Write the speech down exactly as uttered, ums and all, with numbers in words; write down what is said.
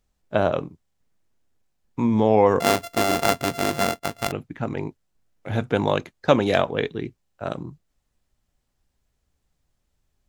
um, more old school people are kind of becoming, have been like coming out lately. Um,